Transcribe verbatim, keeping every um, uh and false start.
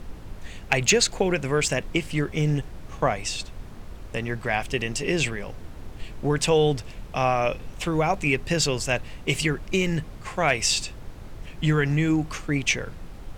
I just quoted the verse that if you're in Christ, then you're grafted into Israel. We're told uh, throughout the epistles that if you're in Christ, you're a new creature.